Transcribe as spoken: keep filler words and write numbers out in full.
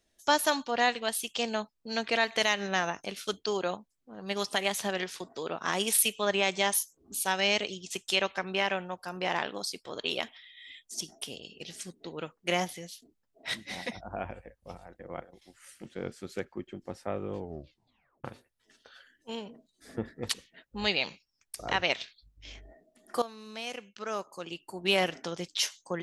pasan por algo, así que no, no quiero alterar nada. El futuro, me gustaría saber el futuro. Ahí sí podría ya saber y si quiero cambiar o no cambiar algo, sí podría. Así que el futuro, gracias. Vale, vale, vale. Uf, eso se escucha un pasado. Vale. Mm. Muy bien. Vale. A ver, comer brócoli cubierto de chocolate